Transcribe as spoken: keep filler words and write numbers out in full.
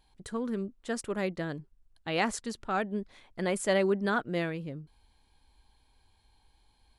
I told him just what I'd done. I asked his pardon, and I said I would not marry him.